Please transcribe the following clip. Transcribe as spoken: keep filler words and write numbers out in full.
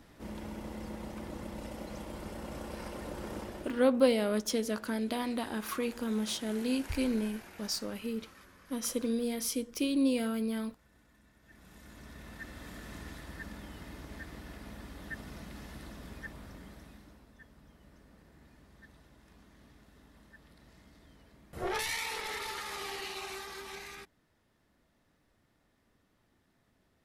Robo ya wacheza kandanda Afrika Mashariki ni Waswahili. Asilimia sitini ya Wanyango